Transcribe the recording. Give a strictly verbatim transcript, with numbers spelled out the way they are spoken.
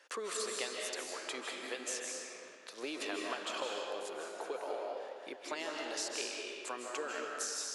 Proofs against him were too convincing to leave him much hope of an acquittal. He planned an escape from durance.